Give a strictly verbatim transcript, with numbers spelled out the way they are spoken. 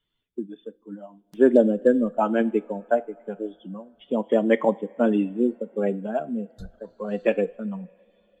c'est de cette couleur. Les îles de la Madeleine ont quand même des contacts avec le reste du monde. Si on fermait complètement les îles, ça pourrait être vert, mais ça serait pas intéressant non plus.